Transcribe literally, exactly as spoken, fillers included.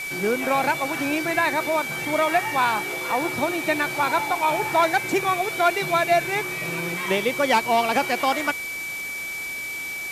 ยืนรอรับอาวุธอย่างนี้ไม่ได้ครับเพราะว่าตัวเราเล็กกว่าอาวุธเขานี่จะหนักกว่าครับต้องอาวุธก่อนครับชิงออกอาวุธก่อนดีกว่าเดชฤทธิ์เดชฤทธิ์ก็อยากออกแหละครับแต่ตอนนี้มัน